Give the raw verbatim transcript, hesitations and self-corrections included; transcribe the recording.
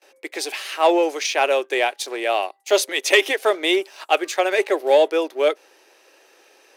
because of how overshadowed they actually are. Trust me, take it from me, I've been trying to make a Raw build work